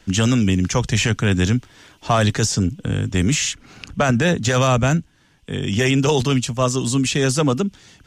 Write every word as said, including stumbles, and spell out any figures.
Canım benim, çok teşekkür ederim, harikasın e, demiş. Ben de cevaben e, yayında olduğum için fazla uzun bir şey yazamadım.